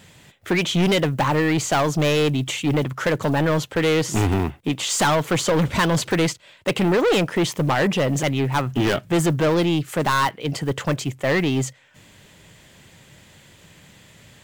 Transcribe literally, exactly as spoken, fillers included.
For each unit of battery cells made, each unit of critical minerals produced, mm-hmm. each cell for solar panels produced, that can really increase the margins, and you have yeah. visibility for that into the twenty thirties.